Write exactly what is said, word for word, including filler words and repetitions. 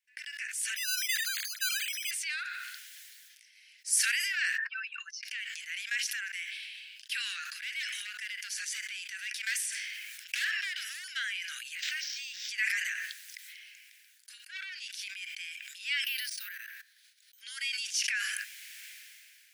それでは良いお時間になりましたので、今日はこれでお別れとさせていただきます。頑張るウーマンへの優しいひらがな。心に決めて見上げる空、己に誓う。